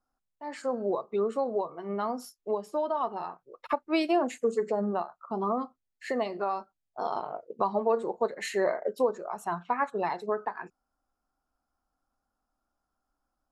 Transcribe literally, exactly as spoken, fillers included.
但是我比如说我们能我搜到的，它不一定是不是真的，可能是哪个呃网红博主或者是作者想发出来，就是打